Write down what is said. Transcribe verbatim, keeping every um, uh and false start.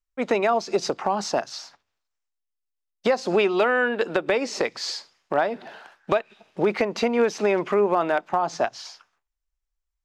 Everything else, it's a process. Yes, we learned the basics, right? But we continuously improve on that process.